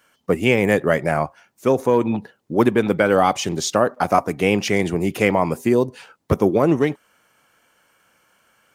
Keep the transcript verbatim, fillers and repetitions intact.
but he ain't it right now. Phil Foden would have been the better option to start. I thought the game changed when he came on the field, but the one wrinkle